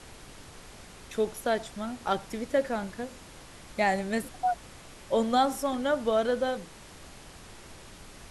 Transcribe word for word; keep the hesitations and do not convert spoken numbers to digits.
Çok saçma. Aktivite kanka. Yani mesela ondan sonra bu arada